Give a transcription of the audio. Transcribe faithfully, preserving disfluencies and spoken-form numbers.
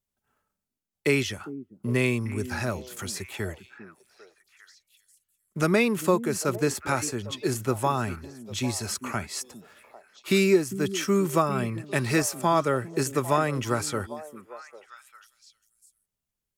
Asia, name withheld for security. The main focus of this passage is the vine, Jesus Christ. He is the true vine, and his Father is the vine dresser.